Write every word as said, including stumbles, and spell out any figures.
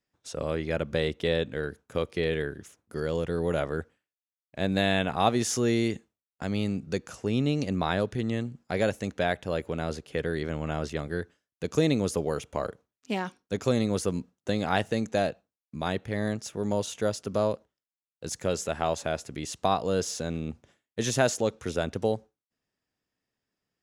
So you got to bake it or cook it or grill it or whatever. And then obviously, I mean, the cleaning, in my opinion, I got to think back to like when I was a kid or even when I was younger. The cleaning was the worst part. Yeah. The cleaning was the thing I think that my parents were most stressed about. It's because the house has to be spotless and it just has to look presentable.